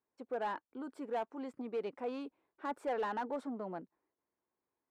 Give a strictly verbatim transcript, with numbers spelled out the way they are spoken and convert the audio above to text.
मानसिफोरा लुथिग्रा पुलिसनि बेरेखायै हाथियार लाना गसंदोंमोन।